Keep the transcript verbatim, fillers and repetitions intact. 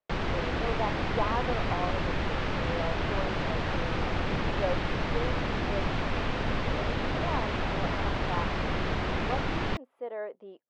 So that gather all of the material for the so this is one, and we'll ask that. What do you consider the